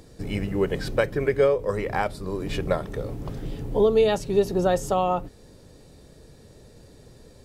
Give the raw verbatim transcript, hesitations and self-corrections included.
Either you would expect him to go or he absolutely should not go. Well, let me ask you this, because I saw